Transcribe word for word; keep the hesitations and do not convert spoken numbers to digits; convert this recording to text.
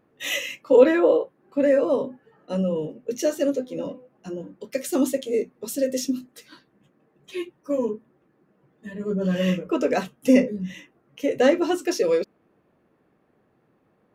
これをこれを、あの、打ち合わせの時の、あの、お客様席で忘れてしまって。結構、なるほどなるほど。ことがあって、うん、けだいぶ恥ずかしい思いを